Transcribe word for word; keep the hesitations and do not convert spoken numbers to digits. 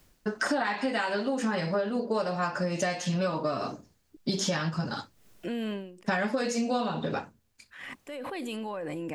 克莱佩达的路上也会路过的话，可以再停留个一天可能。嗯，反正会经过嘛，对吧？对，会经过的应该。